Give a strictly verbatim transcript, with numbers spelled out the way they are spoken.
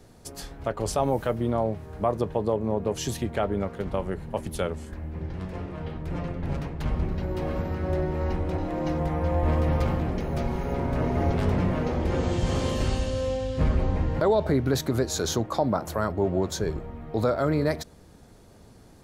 Taką samą kabiną, bardzo podobną do wszystkich kabin okrętowych oficerów. O R P Błyskawica saw combat throughout World War Two, although only an ex